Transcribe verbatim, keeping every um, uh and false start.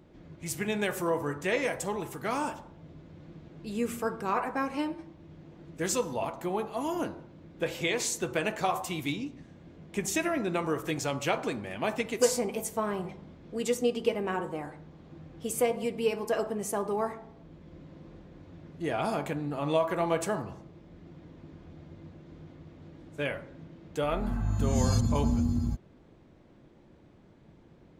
He's been in there for over a day. I totally forgot. You forgot about him? There's a lot going on. The hiss, the Benikoff T V. Considering the number of things I'm juggling, ma'am, I think it's... Listen, it's fine. We just need to get him out of there. He said you'd be able to open the cell door? Yeah, I can unlock it on my terminal. There. Done. Door open.